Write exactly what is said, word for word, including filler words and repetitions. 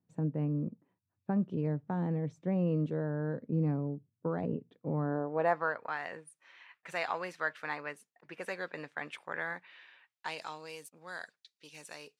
something funky or fun or strange or, you know, bright or whatever it was. Because I always worked when I was, because I grew up in the French Quarter, I always worked because I,